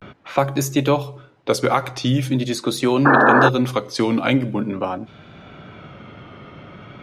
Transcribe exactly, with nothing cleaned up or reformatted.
Fakt ist jedoch, dass wir aktiv in die Diskussionen mit anderen Fraktionen eingebunden waren.